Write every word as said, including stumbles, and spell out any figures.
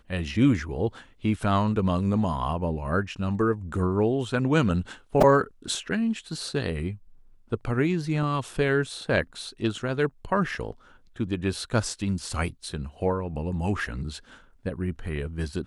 As usual, he found among the mob a large number of girls and women, for, strange to say, the Parisien fair sex is rather partial to the disgusting sights and horrible emotions that repay a visit